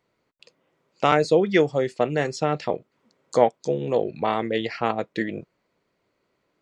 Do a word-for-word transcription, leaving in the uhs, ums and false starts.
大嫂要去粉嶺沙頭角公路馬尾下段